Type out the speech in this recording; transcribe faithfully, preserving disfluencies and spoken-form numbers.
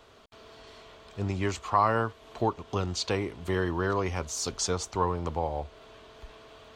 In the years prior, Portland State very rarely had success throwing the ball.